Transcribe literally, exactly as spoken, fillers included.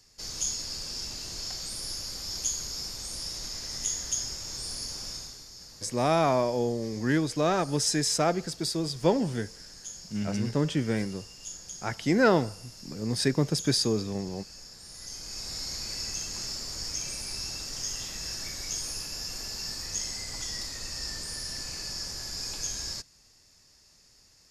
Lá, ou um Reels lá, você sabe que as pessoas vão ver. Uhum. Elas não estão te vendo. Aqui não. Eu não sei quantas pessoas vão... vão.